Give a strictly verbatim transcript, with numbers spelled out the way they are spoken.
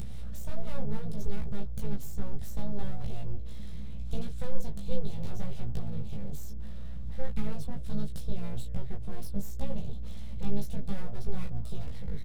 Somehow one does not like to have sunk so low in, in a friend's opinion as I had done in his. Her eyes were full of tears, but her voice was steady, and Mister Bell was not looking at her.